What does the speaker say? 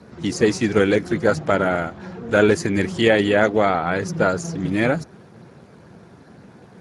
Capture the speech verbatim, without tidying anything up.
y seis hidroeléctricas para darles energía y agua a estas mineras.